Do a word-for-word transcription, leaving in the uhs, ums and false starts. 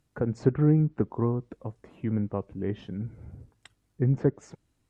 Considering the growth of the human population, insects